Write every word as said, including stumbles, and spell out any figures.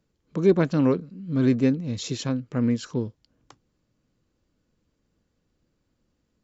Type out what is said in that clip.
Bukit Panjang Road, Meridian and Xishan Primary School.